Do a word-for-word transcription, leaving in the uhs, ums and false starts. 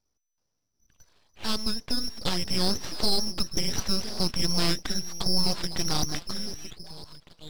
Hamilton's ideas formed the basis for the American School of Economics.